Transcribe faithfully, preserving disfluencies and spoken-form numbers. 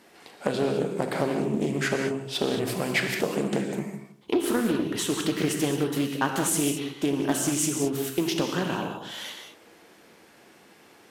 Also man kann eben schon so eine Freundschaft auch entdecken. Im Frühling besuchte Christian Ludwig Attersee den Assisi-Hof in Stockerau.